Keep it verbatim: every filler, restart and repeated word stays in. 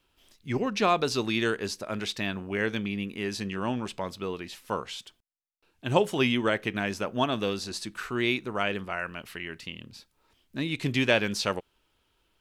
Your job as a leader is to understand where the meaning is in your own responsibilities first. And hopefully you recognize that one of those is to create the right environment for your teams. Now you can do that in several ways.